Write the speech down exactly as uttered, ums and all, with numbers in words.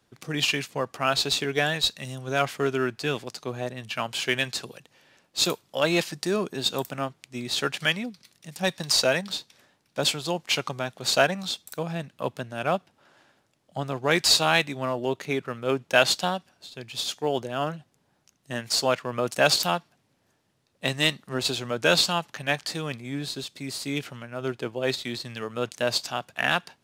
A pretty straightforward process here, guys, and without further ado, let's go ahead and jump straight into it. So all you have to do is open up the search menu and type in settings. Best result, check them back with settings. Go ahead and open that up. On the right side, you want to locate remote desktop. So just scroll down and select remote desktop. And then versus remote desktop, connect to and use this P C from another device using the remote desktop app.